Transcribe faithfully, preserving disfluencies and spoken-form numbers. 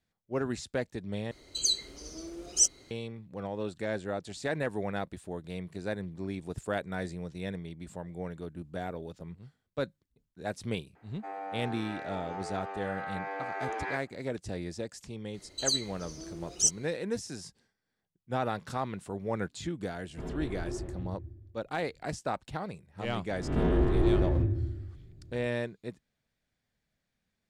what a respected man. Game when all those guys are out there. See, I never went out before a game because I didn't believe with fraternizing with the enemy before I'm going to go do battle with them. Mm-hmm. But that's me. Mm-hmm. Andy uh, was out there, and I, I, I got to tell you, his ex-teammates, every one of them come up to him. And, and this is not uncommon for one or two guys or three guys to come up. But I, I stopped counting how yeah. many guys came up to Andy Dalton. And it